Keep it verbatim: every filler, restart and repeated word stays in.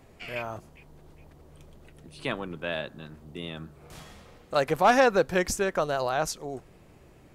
Yeah. If you can't win with that, then damn. Like, if I had the pick stick on that last... Ooh.